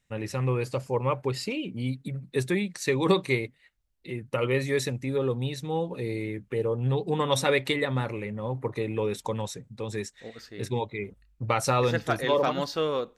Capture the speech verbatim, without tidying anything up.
analizando de esta forma, pues sí, y, y estoy seguro que eh, tal vez yo he sentido lo mismo, eh, pero no, uno no sabe qué llamarle, ¿no? Porque lo desconoce. Entonces, Oh, es sí. como que basado Es el, en fa- tus el normas. famoso